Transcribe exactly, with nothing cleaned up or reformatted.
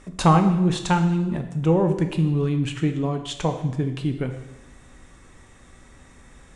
At the time, he was standing at the door of the King William Street Lodge talking to the keeper.